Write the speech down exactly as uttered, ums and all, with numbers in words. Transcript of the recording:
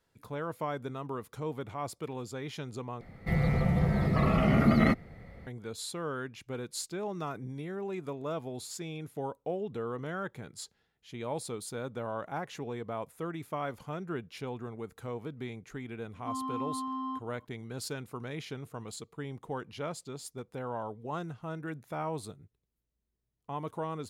He clarified the number of COVID hospitalizations among the surge, but it's still not nearly the levels seen for older Americans. She also said there are actually about thirty-five hundred children with COVID being treated in hospitals, correcting misinformation from a Supreme Court justice that there are one hundred thousand. Omicron is